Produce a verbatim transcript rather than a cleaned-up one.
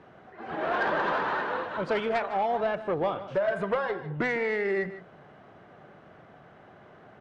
I'm sorry, you had all that for lunch? That's right, big